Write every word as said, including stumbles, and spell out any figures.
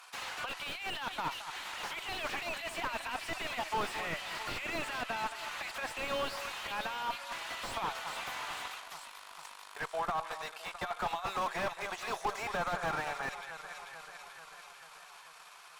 बल्कि ये इलाका बीटा लोडशेडिंग जैसे आसाब से भी महफूज है। शेरिंज़ादा, एक्सप्रेस न्यूज़, कलाम, स्वाद। रिपोर्ट आपने देखी, क्या कमाल लोग हैं, अपनी बिजली खुद ही पैदा कर रहे हैं।